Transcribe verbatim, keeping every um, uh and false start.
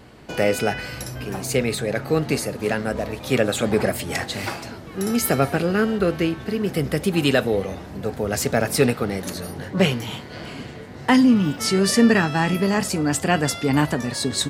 Tesla, che insieme ai suoi racconti serviranno ad arricchire la sua biografia. Certo. Mi stava parlando dei primi tentativi di lavoro dopo la separazione con Edison. Bene. All'inizio sembrava rivelarsi una strada spianata verso il successo.